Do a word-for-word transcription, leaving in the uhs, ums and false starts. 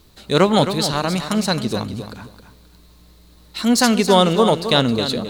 여러분, 어떻게 사람이 항상 기도합니까? 항상 기도하는 건 어떻게 하는 거죠?